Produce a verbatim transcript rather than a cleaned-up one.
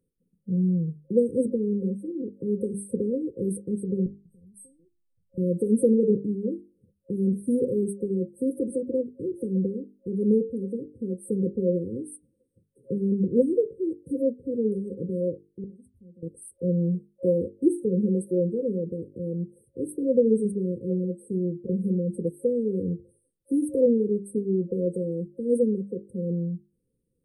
Mm. What is going on? Our guest today is Archibald Johnson, uh, Johnson with an E, and he is the chief executive and founder of a new project called Singapore Rise. And we haven't covered quite a lot about these projects in the Eastern Hemisphere in general, but um, that's one of the reasons why I wanted to bring him onto the show. And he's getting ready to build a thousand metric ton